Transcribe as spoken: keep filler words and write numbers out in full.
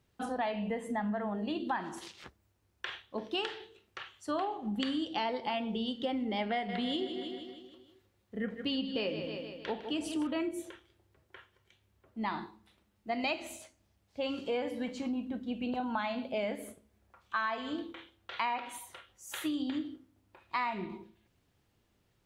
Also write this number only once. Okay. So V, L and D can never be repeated. Okay students. Now the next thing is which you need to keep in your mind is I, X, C and